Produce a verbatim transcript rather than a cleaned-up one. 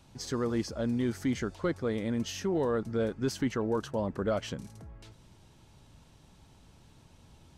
It's to release a new feature quickly and ensure that this feature works well in production.